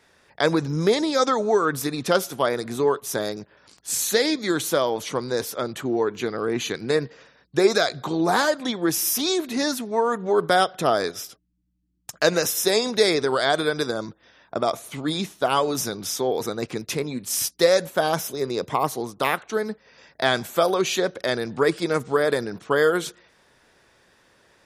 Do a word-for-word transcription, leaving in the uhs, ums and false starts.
And with many other words did he testify and exhort, saying, save yourselves from this untoward generation. Then they that gladly received his word were baptized. And the same day there were added unto them about three thousand souls. And they continued steadfastly in the apostles' doctrine and fellowship and in breaking of bread and in prayers.